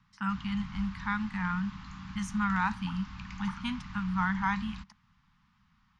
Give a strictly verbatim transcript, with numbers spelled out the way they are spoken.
spoken in Kamgaon is Marathi with hint of Varhadi.